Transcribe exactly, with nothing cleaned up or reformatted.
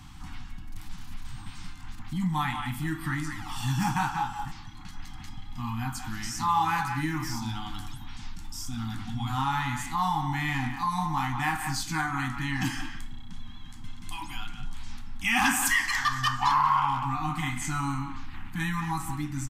You might, if you're crazy. Oh, that's great. Oh, that's beautiful. Sit on it. Sit on it, boy. Nice. Oh, man. Oh, my. That's the strat right there. Oh, God. Yes! Wow, bro. Okay, so if anyone wants to beat this